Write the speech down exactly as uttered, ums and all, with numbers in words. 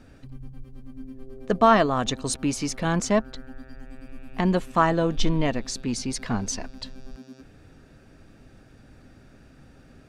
the biological species concept, and the phylogenetic species concept.